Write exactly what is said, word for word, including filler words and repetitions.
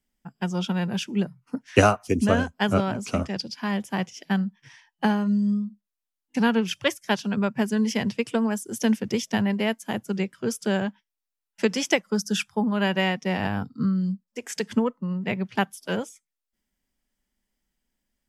Also schon in der Schule. Ja, auf jeden ne? Fall. Also ja, es fängt ja total zeitig an. Ähm, genau, du sprichst gerade schon über persönliche Entwicklung. Was ist denn für dich dann in der Zeit so der größte, für dich der größte Sprung oder der, der mh, dickste Knoten, der geplatzt ist?